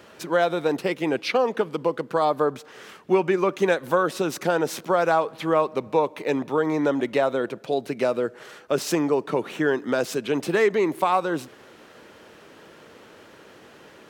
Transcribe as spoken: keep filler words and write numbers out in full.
Rather than taking a chunk of the book of Proverbs, we'll be looking at verses kind of spread out throughout the book and bringing them together to pull together a single coherent message. And today being Father's